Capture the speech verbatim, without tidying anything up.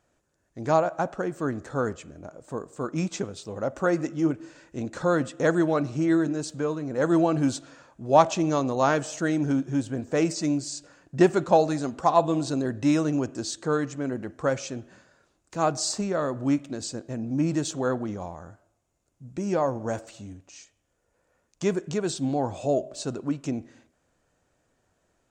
And God, I pray for encouragement for, for each of us, Lord. I pray that you would encourage everyone here in this building and everyone who's watching on the live stream who, who's been facing difficulties and problems and they're dealing with discouragement or depression. God, see our weakness and, and meet us where we are. Be our refuge. Give, give us more hope so that we can